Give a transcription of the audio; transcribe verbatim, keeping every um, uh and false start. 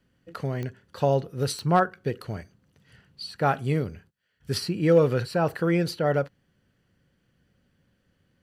Bitcoin called the Smart Bitcoin. Scott Yoon, the C E O of a South Korean startup,